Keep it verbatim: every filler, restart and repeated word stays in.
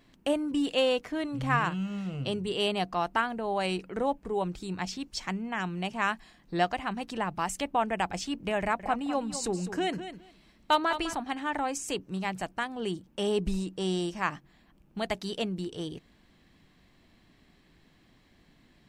เอ็น บี เอ ขึ้นค่ะ เอ็น บี เอ เนี่ยก่อตั้งโดยรวบรวมทีมอาชีพชั้นนำนะคะแล้วก็ทำให้กีฬาบาสเกตบอลระดับอาชีพได้รับความนิยมสูงขึ้นต่อมาปีสองพันห้าร้อยสิบมีการจัดตั้งลีก เอ บี เอ ค่ะเมื่อตะกี้ เอ็น บี เอ